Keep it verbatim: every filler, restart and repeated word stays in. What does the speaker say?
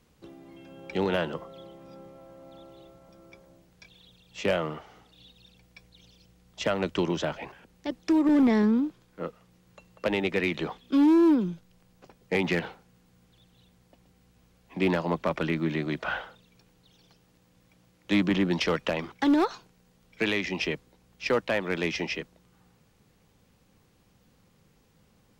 永安哦，siyang siyang nagturo sa akin. Nagturo ng? Uh, paninigarilyo. Mm. Angel, hindi na ako magpapaligoy-ligoy pa. Do you believe in short time? Ano? Relationship. Short time relationship.